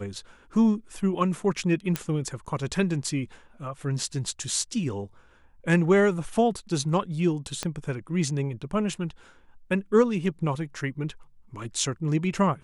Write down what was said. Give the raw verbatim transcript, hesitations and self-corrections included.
who, through unfortunate influence, have caught a tendency, uh, for instance, to steal, and where the fault does not yield to sympathetic reasoning and to punishment, an early hypnotic treatment might certainly be tried.